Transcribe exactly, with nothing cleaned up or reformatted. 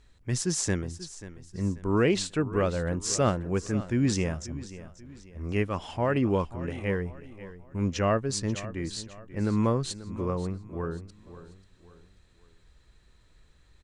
Missus Simmons embraced her brother and son with enthusiasm and gave a hearty welcome to Harry, whom Jarvis introduced in the most glowing words.